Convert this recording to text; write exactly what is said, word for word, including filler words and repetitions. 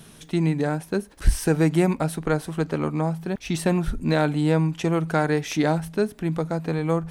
Creștinii de astăzi, să veghem asupra sufletelor noastre și să nu ne aliem celor care și astăzi, prin păcatele lor,